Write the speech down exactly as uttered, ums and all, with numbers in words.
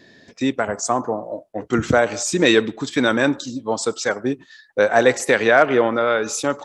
Par exemple, on, on peut le faire ici, mais il y a beaucoup de phénomènes qui vont s'observer euh, à l'extérieur et on a ici un